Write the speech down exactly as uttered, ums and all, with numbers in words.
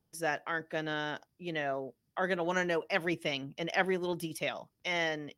that aren't gonna, you know, are gonna want to know everything and every little detail. And